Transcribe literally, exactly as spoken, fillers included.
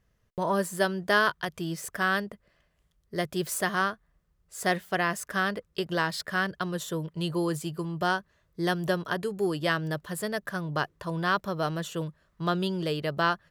ꯃꯨꯑꯖꯖꯝꯗ ꯑꯇꯤꯁ ꯈꯥꯟ, ꯂꯇꯤꯐ ꯁꯥꯍ, ꯁꯔꯐꯔꯥꯖ ꯈꯥꯟ, ꯏꯈꯂꯥꯁ ꯈꯥꯟ ꯑꯃꯁꯨꯡ ꯅꯤꯒꯣꯖꯤꯒꯨꯝꯕ ꯂꯝꯗꯝ ꯑꯗꯨꯕꯨ ꯌꯥꯝꯅ ꯐꯖꯅ ꯈꯪꯕ ꯊꯧꯅꯥ ꯐꯕ ꯑꯃꯁꯨꯡ ꯃꯃꯤꯡ ꯂꯩꯔꯕ